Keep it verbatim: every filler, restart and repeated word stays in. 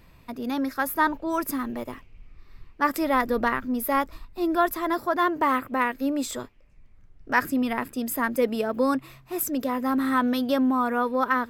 مدینه میخواستن قورتم بدن. وقتی رعد و برق میزد انگار تن خودم برق برقی میشد. وقتی میرفتیم سمت بیابون حس میکردم همه مارا و عقرب